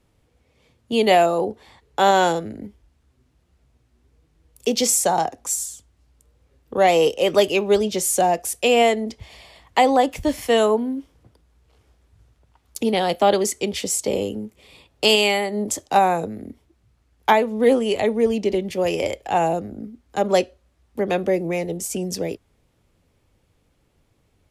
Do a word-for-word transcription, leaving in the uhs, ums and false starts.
You know, um, it just sucks, right? It like, it really just sucks. And I like the film, you know, I thought it was interesting, and, um, I really, I really did enjoy it. Um, I'm like remembering random scenes right